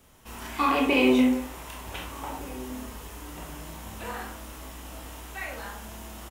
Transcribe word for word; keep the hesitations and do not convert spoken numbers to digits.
Ai, beijo.